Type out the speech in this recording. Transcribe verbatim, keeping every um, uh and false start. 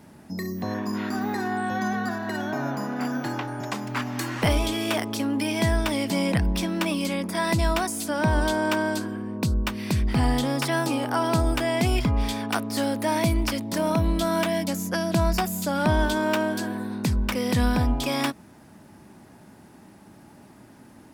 Baby, I can believe it. 어케미를 다녀왔어. 하루 종일 all day. 어쩌다인지도 모르게 쓰러졌어. 그런 게